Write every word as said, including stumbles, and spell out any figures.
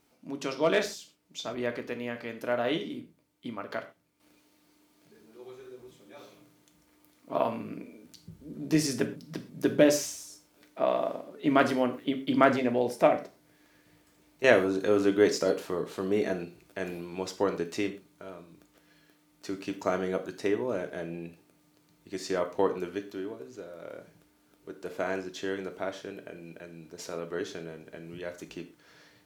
muchos goles, sabía que tenía que entrar ahí y, y marcar. Desde luego es el debut soñado, ¿no? Um, this is the, the, the best uh, imaginable, imaginable start. Yeah, it was it was a great start for, for me and, and most important the team um, to keep climbing up the table, and, and you can see how important the victory was uh, with the fans, the cheering, the passion, and, and the celebration, and, and we have to keep